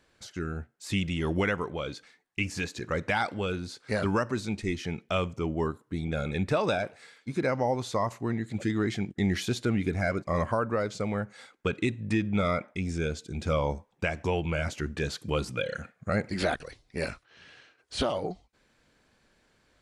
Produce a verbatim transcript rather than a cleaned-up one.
C D or whatever it was existed, right? That was yeah. the representation of the work being done. Until that, you could have all the software in your configuration in your system. You could have it on a hard drive somewhere, but it did not exist until that gold master disk was there, right? Exactly. Yeah. So